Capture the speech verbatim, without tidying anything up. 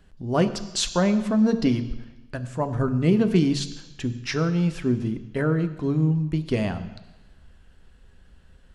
Light sprang from the deep, and from her native east to journey through the airy gloom began.